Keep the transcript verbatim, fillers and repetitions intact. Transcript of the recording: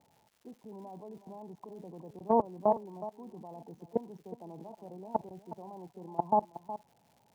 Keskkriminaalpolitsei majanduskuritegude büroo oli Pärnumaal puudub alates septembrist töötanud Rakvere lihatööstuse omanikfirma H